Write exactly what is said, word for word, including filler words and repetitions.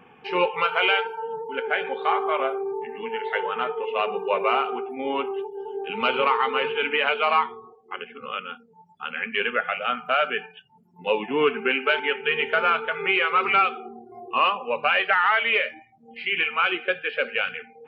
شوق مثلا يقول لك هاي مخاطرة، يجوز الحيوانات تصاب بوباء وتموت، المزرعة ما يصير بها زرع. على شنو أنا؟ أنا عندي ربح الآن ثابت موجود بالبنك يعطيني كذا كمية مبلغ ها وفائدة عالية، شيل المال يكدسه بجانب.